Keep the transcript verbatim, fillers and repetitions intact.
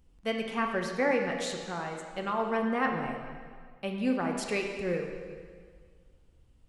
Then the Kaffirs, very much surprised, and all run that way, and you ride straight through.